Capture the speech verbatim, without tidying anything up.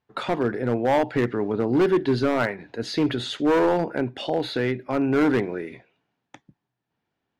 covered in a wallpaper with a livid design that seemed to swirl and pulsate unnervingly.